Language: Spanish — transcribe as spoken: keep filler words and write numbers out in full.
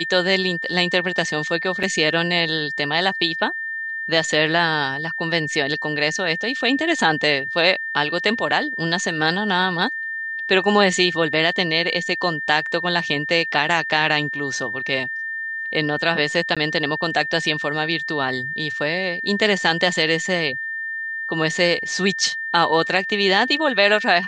de la in- la interpretación fue que ofrecieron el tema de la FIFA, de hacer la, las convenciones, el congreso, esto, y fue interesante. Fue algo temporal, una semana nada más, pero como decís, volver a tener ese contacto con la gente cara a cara incluso, porque en otras veces también tenemos contacto así en forma virtual, y fue interesante hacer ese, como ese switch a otra actividad y volver otra vez